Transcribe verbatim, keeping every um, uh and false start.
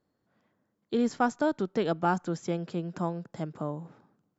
it is faster to take a bus to Sian Keng Tong Temple